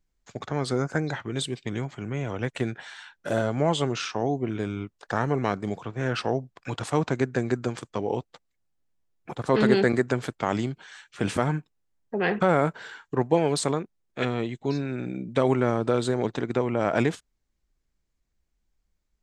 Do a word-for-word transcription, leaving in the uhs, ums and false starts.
في مجتمع زي ده تنجح بنسبة مليون في المية، ولكن آه معظم الشعوب اللي بتتعامل مع الديمقراطية هي شعوب متفاوتة جدا جدا في الطبقات، متفاوتة جدا مهم. جدا في التعليم، في الفهم. تمام. فربما مثلا آه، يكون دولة، ده زي ما قلت لك دولة ألف